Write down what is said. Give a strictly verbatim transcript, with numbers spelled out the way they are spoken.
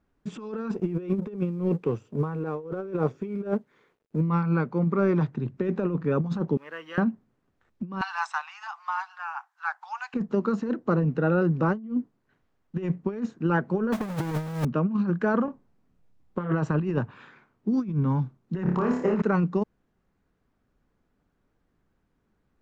tres horas y veinte minutos, más la hora de la fila, más la compra de las crispetas, lo que vamos a comer allá, más la salida, más la, la cola que toca hacer para entrar al baño, después la cola cuando montamos al carro para la salida. Uy, no. Después el trancón.